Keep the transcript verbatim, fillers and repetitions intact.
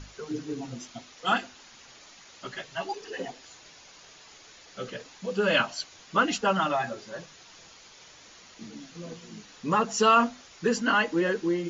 Those are the ones, right? Okay, now what do they ask? Okay, what do they ask? Manishtana alayla zeh. Matzah, this night we, we